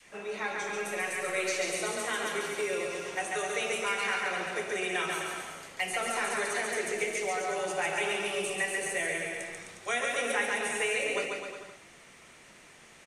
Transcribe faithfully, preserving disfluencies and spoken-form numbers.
When we have dreams and aspirations, sometimes we feel as though things aren't happening quickly enough. And sometimes we're tempted to get to our goals by any means necessary. One of the things I can say